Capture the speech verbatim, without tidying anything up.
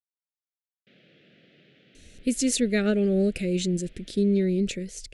His disregard on all occasions of pecuniary interest